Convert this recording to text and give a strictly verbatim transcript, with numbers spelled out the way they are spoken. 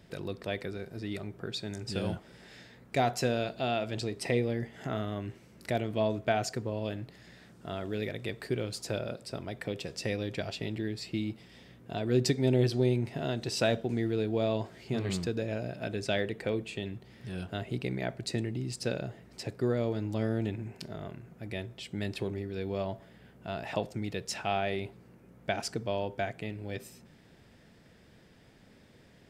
that looked like as a as a young person. And so yeah. got to uh, eventually Taylor, um, got involved with basketball, and uh, really got to give kudos to, to my coach at Taylor, Josh Andrews. He uh, really took me under his wing, uh, discipled me really well. He understood mm. that I, I desired to coach, and yeah. uh, he gave me opportunities to, to grow and learn, and um, again, just mentored me really well, uh, helped me to tie basketball back in with